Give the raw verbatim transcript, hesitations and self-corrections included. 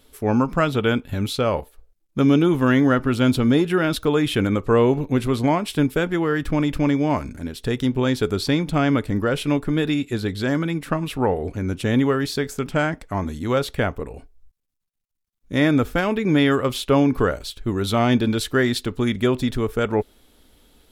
former president himself. The maneuvering represents a major escalation in the probe, which was launched in February twenty twenty-one, and is taking place at the same time a congressional committee is examining Trump's role in the January sixth attack on the U S Capitol. And the founding mayor of Stonecrest, who resigned in disgrace to plead guilty to a federal